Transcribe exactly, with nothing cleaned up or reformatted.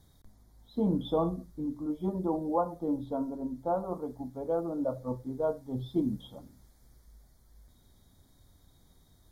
Simpson, incluyendo un guante ensangrentado recuperado en la propiedad de Simpson.